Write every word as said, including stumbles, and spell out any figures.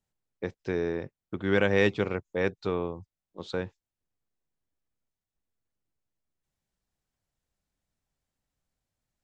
Este, ¿tú qué hubieras hecho al respecto? No sé.